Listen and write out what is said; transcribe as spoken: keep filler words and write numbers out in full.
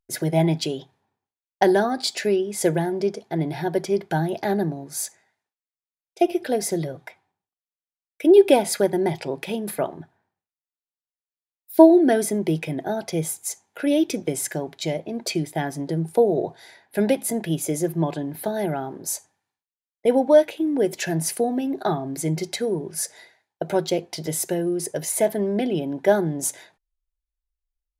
with energy. A large tree surrounded and inhabited by animals. Take a closer look. Can you guess where the metal came from? Four Mozambican artists created this sculpture in two thousand four from bits and pieces of modern firearms. They were working with transforming arms into tools, a project to dispose of seven million guns